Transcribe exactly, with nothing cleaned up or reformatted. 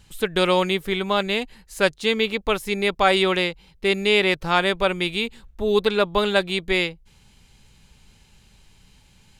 उस डरौनी फिल्मा ने सच्चैं मिगी परसीने पाई ओड़े ते न्हेरे थाह्‌रें पर मिगी भूत लब्भन लगी पे।